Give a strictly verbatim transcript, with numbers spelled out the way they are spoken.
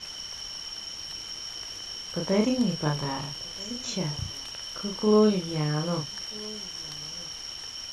Подари мне подарок сейчас, куклу Ульяну.